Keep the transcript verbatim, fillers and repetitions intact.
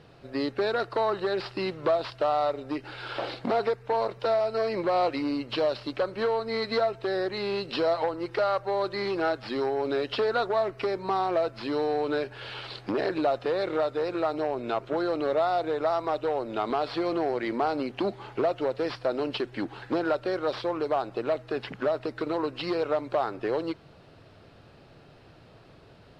Per accogliere sti bastardi, ma che portano in valigia sti campioni di alterigia, ogni capo di nazione c'era qualche malazione. Nella terra della nonna puoi onorare la Madonna, ma se onori mani tu, la tua testa non c'è più. Nella terra sollevante la, te- la tecnologia è rampante, ogni